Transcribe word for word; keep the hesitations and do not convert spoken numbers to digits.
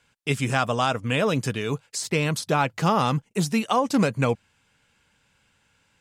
If you have a lot of mailing to do, Stamps dot com is the ultimate no